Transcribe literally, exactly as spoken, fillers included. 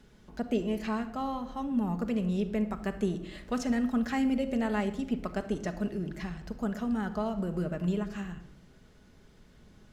ปกติไงคะก็ห้องหมอก็เป็นอย่างนี้เป็นปกติเพราะฉะนั้นคนไข้ไม่ได้เป็นอะไรที่ผิดปกติจากคนอื่นค่ะทุกคนเข้ามาก็เบื่อเบื่อแบบนี้ละค่ะ